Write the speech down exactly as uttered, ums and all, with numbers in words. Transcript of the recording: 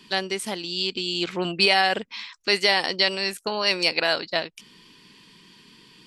plan de salir y rumbear, pues ya, ya no es como de mi agrado, ya